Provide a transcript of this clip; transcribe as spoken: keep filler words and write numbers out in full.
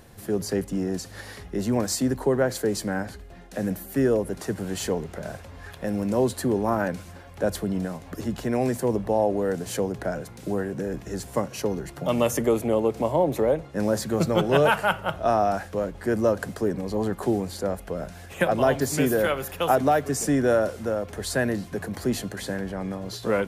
Field safety is, is you want to see the quarterback's face mask and then feel the tip of his shoulder pad. And when those two align, that's when you know. He can only throw the ball where the shoulder pad is, where the, his front shoulder is pointing. Unless it goes no-look Mahomes, right? Unless it goes no-look. uh, but good luck completing those. Those are cool and stuff. But yeah, I'd like to see the. I'd like to see the the percentage, the completion percentage on those. Right.